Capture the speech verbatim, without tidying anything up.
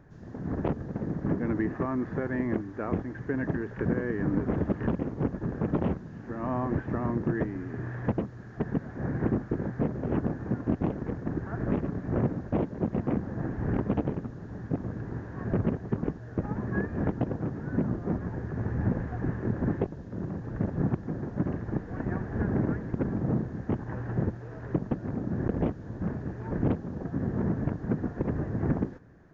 It's going to be fun setting and dousing spinnakers today in this strong, strong breeze.